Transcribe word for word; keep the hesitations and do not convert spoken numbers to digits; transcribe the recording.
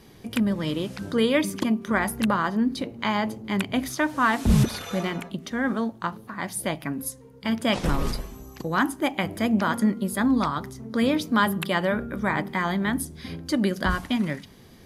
Accumulated, players can press the button to add an extra five moves with an interval of five seconds. Attack mode. Once the attack button is unlocked, players must gather red elements to build up energy.